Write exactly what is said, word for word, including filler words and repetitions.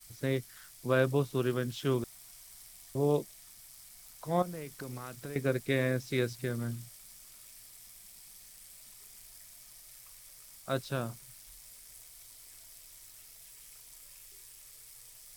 जैसे वैभव सूर्यवंशी हो गए। वो कौन है, एक मात्रे करके है सीएसके में। अच्छा।